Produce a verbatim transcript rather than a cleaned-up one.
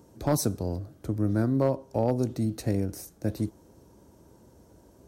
possible to remember all the details that he